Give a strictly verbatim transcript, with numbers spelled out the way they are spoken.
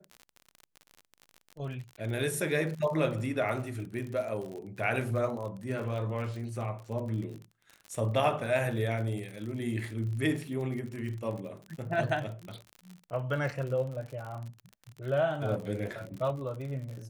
قول لي. انا لسه جايب طبلة جديدة عندي في البيت بقى، وانت عارف بقى مقضيها بقى اربعة وعشرين ساعة طبل. صدعت اهلي يعني، قالوا لي يخرب بيت اليوم اللي جبت فيه الطبلة. ربنا يخليهم لك يا عم. لا انا ربنا يخليك. الطبلة دي بالنسبة